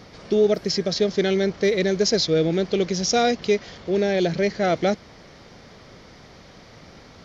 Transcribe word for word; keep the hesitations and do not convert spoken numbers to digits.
tuvo participación finalmente en el deceso. De momento lo que se sabe es que una de las rejas a plástico